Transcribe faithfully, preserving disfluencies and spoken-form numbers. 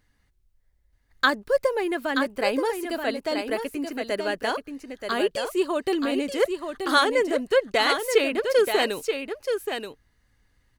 అద్భుతమైన వాళ్ళ త్రైమాసిక ఫలితాలు ప్రకటించిన తర్వాత ఐటీసీ హోటల్ మేనేజర్ ఆనందంతో డాన్స్ చేయడం చూశాను.